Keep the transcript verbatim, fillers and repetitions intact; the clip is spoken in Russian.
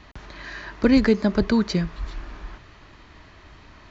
прыгать на батуте